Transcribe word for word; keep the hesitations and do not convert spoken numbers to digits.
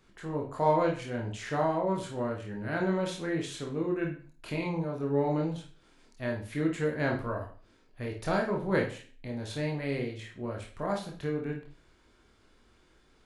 True College, and Charles was unanimously saluted King of the Romans and future Emperor, a title which, in the same age, was prostituted